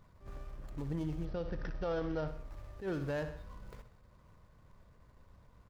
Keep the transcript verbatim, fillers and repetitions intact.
Bo w niej nie kliknąłem na tylde.